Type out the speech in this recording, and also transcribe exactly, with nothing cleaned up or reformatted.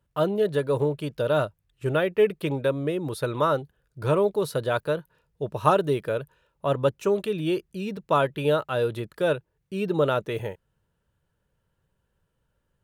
अन्य जगहों की तरह, यूनाइटेड किंगडम में मुसलमान घरों को सजाकर, उपहार देकर और बच्चों के लिए ईद पार्टियाँ आयोजित कर ईद मनाते हैं।